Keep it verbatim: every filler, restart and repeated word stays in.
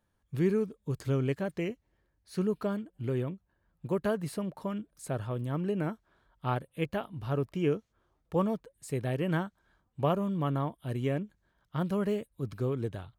ᱵᱤᱨᱩᱫᱷ ᱩᱛᱷᱞᱟᱹᱣ ᱞᱮᱠᱟᱛᱮ ᱥᱩᱞᱩᱠᱼᱟᱱ ᱞᱚᱭᱚᱝ ᱜᱚᱴᱟ ᱫᱤᱥᱚᱢ ᱠᱷᱚᱱ ᱥᱟᱨᱦᱟᱣ ᱧᱟᱢ ᱞᱮᱱᱟ ᱟᱨ ᱮᱴᱟᱜ ᱵᱷᱟᱨᱚᱛᱤᱭᱟᱹ ᱯᱚᱱᱚᱛ ᱥᱮᱫᱟᱭ ᱨᱮᱱᱟᱜ ᱵᱟᱨᱚᱱ ᱢᱟᱱᱟᱣ ᱟᱹᱨᱤᱭᱟᱱ ᱟᱸᱫᱳᱲ ᱮ ᱩᱫᱽᱜᱟᱹᱣ ᱞᱮᱫᱟ ᱾